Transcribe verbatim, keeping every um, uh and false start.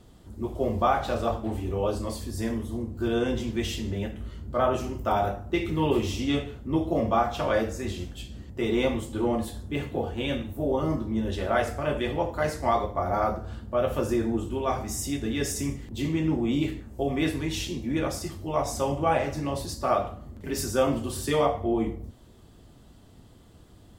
No combate às arboviroses, nós fizemos um grande investimento para juntar a tecnologia no combate ao Aedes aegypti. Teremos drones percorrendo, voando Minas Gerais para ver locais com água parada, para fazer uso do larvicida e assim diminuir ou mesmo extinguir a circulação do Aedes em nosso estado. Precisamos do seu apoio.